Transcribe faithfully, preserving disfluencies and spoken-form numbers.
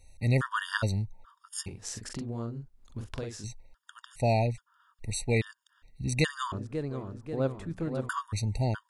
and everybody has them. Let's see, sixty-one with places. Five, persuaded. He's getting on. He's getting on. He's getting we'll have two thirds of for some time.